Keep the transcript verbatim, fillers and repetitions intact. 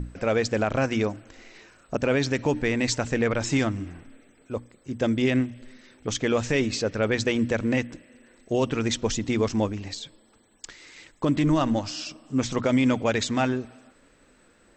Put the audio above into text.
a través de la radio, a través de COPE en esta celebración, y también los que lo hacéis a través de Internet u otros dispositivos móviles. Continuamos nuestro camino cuaresmal